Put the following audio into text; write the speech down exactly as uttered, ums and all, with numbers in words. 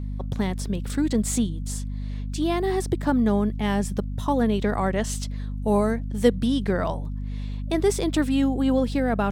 plants make fruit and seeds, Deanna has become known as the pollinator artist or the bee girl. In this interview, we will hear about